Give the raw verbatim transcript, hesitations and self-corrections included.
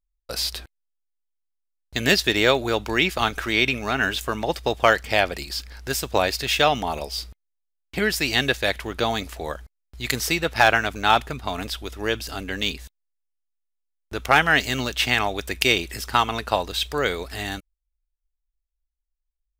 list. In this video, we'll brief on creating runners for multiple part cavities. This applies to shell models. Here's the end effect we're going for. You can see the pattern of knob components with ribs underneath. The primary inlet channel with the gate is commonly called a sprue, and